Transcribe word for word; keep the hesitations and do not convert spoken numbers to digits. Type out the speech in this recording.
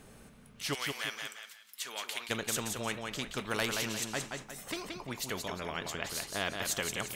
join them to our kingdom at some point, keep good relations. I, I think we've still got an alliance with uh, Estonia.